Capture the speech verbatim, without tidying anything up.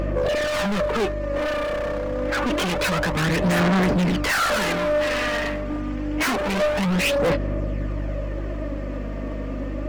Look, we, we can't talk about it now or at any time. Help me finish this.